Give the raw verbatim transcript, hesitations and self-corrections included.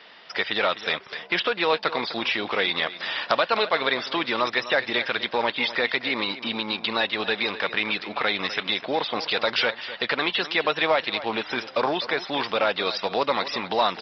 Федерации. И что делать в таком случае Украине? Об этом мы поговорим в студии. У нас в гостях директор дипломатической академии имени Геннадия Удовенко при МИД Украины Сергей Корсунский, а также экономический обозреватель и публицист русской службы радио «Свобода» Максим Блант.